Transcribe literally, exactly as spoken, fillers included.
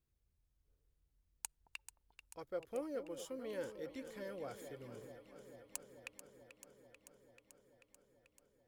Ɔpɛpɔn yɛ bosome a edi kan wɔ afe no mu.